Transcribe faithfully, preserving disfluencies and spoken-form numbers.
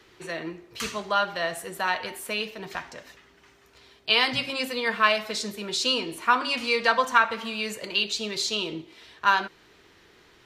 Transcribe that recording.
reason people love this is that it's safe and effective. And you can use it in your high efficiency machines. How many of you double tap if you use an H E machine? Um,